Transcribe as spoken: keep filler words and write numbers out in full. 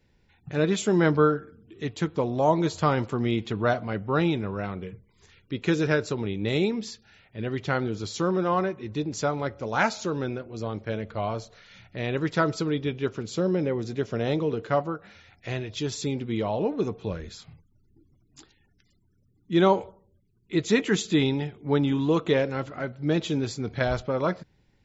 And I just remember it took the longest time for me to wrap my brain around it because it had so many names, and every time there was a sermon on it, it didn't sound like the last sermon that was on Pentecost. And every time somebody did a different sermon, there was a different angle to cover, and it just seemed to be all over the place. You know, it's interesting when you look at, and I've, I've mentioned this in the past, but I'd like to